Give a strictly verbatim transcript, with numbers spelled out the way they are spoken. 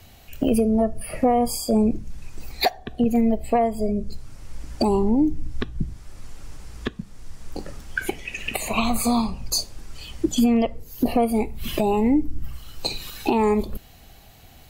using the present, using the present thing. Present. Using the present thing, and